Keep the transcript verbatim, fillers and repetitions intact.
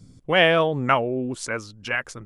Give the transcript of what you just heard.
Well, no, says Jackson.